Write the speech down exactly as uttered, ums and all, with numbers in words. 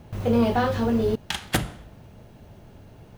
เป็นยังไงบ้างคะวันนี้